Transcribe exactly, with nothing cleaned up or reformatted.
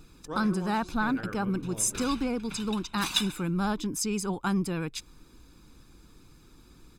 Under their plan, a government would still be able to launch action for emergencies or under a...